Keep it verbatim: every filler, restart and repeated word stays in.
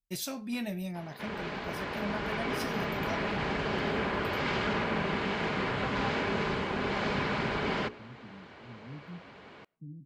Eso viene bien a la gente, lo que pasa es que es una pena que se haya